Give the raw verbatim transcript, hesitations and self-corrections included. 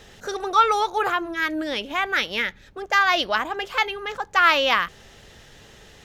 คือมึงก็รู้ว่ากูทำงานเหนื่อยแค่ไหนอ่ะมึงจะอะไรอีกวะถ้าไม่แค่นี้มึงไม่เข้าใจอ่ะ